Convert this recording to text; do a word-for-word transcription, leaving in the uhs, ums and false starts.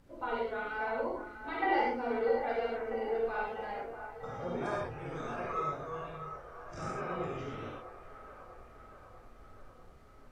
పాలి రామారావు మండల అధికారులు ప్రజాప్రతినిధులు పాల్గొన్నారు.